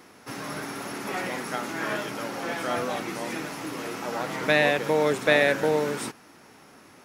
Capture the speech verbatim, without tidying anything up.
Bad boys, bad boys.